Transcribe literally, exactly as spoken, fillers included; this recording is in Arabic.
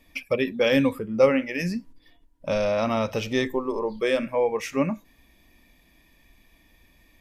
مش فريق بعينه في الدوري الانجليزي. آه، انا تشجيعي كله اوروبيا هو برشلونة.